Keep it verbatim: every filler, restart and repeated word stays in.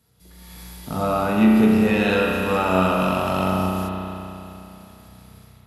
Uh, you could have uh,